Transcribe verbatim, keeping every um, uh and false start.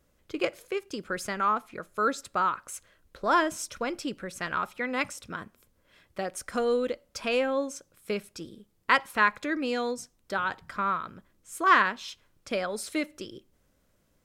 to get fifty percent off your first box, plus twenty percent off your next month. That's code tails fifty at factormeals.com slash tails50.